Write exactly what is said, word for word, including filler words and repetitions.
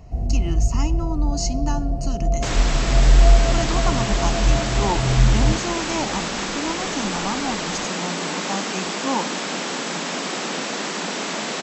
生きる才能の診断ツールです。これどんなものかっていうと、ウェブ上であのひゃくななじゅうななもんの質問に答えていくと、